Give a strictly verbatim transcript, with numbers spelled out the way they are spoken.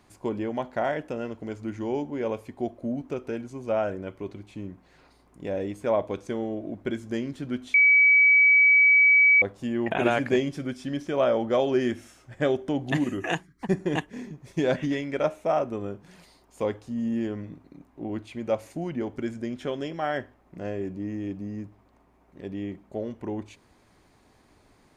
escolher uma carta, né, no começo do jogo e ela fica oculta até eles usarem, né, pro outro time. E aí, sei lá, pode ser o, o presidente do time. Só que o Caraca. presidente do time, sei lá, é o Gaules, é o Toguro. E aí é engraçado, né? Só que o time da Fúria, o presidente é o Neymar, né? Ele, ele, ele comprou o time.